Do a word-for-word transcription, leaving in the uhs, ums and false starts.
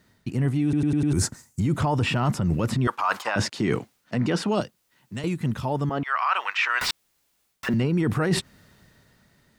The interviews, you call the shots on what's in your podcast queue. And guess what? Now you can call them on your auto insurance and name your price.